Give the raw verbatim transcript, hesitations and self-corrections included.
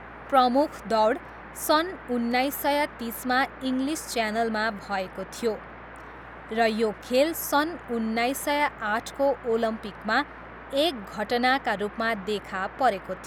प्रमुख दौड सन् उन्नाइस सय तिसमा इङ्लिस च्यानलमा भएको थियो र यो खेल सन् उन्नाइस सय आठको ओलम्पिकमा एक घटनाका रूपमा देखा परेको थियो।